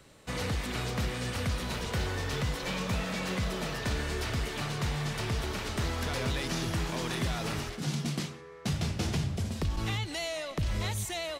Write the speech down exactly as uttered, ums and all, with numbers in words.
É meu, é seu,